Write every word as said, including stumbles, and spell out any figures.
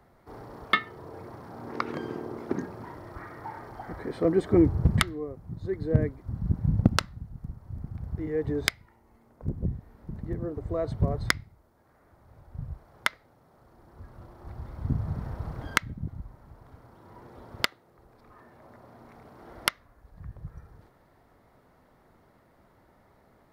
Okay, so I'm just going to uh, zigzag the edges to get rid of the flat spots.